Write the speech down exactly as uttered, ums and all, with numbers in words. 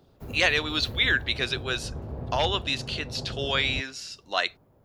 Yeah, it was weird because it was all of these kids' toys, like